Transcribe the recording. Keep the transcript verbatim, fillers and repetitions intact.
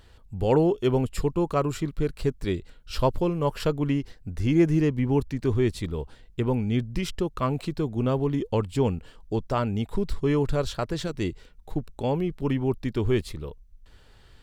বড় এবং ছোট কারুশিল্পের ক্ষেত্রে সফল নকশাগুলি ধীরে ধীরে বিবর্তিত হয়েছিল এবং নির্দিষ্ট কাঙ্ক্ষিত গুণাবলী অর্জন ও তা নিখুঁত হয়ে ওঠার সাথে সাথে খুব কমই পরিবর্তিত হয়েছিল।